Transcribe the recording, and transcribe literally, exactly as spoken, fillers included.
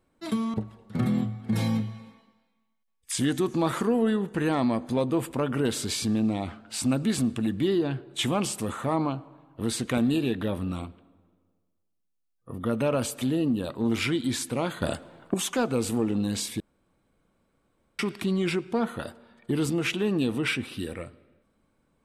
Цветут махровые упрямо плодов прогресса семена, снобизм плебея, чванство хама, высокомерие говна. В года растления, лжи и страха узка дозволенная сфера, шутки ниже паха и размышления выше хера.